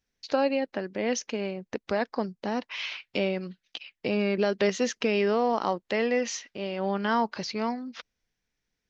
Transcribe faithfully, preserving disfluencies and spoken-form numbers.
Historia tal vez que te pueda contar. em, eh, las veces que he ido a hoteles, eh, una ocasión